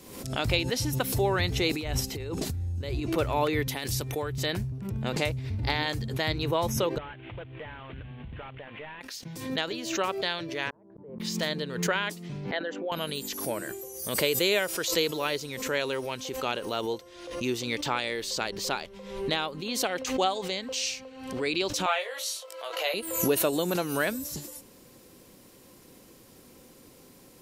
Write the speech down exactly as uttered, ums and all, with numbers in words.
Okay, this is the four inch A B S tube that you put all your tent supports in, okay? And then you've also got flip-down, drop-down jacks. Now, these drop-down jacks extend and retract, and there's one on each corner. Okay, they are for stabilizing your trailer once you've got it leveled using your tires side to side. Now, these are twelve inch radial tires, okay, with aluminum rims.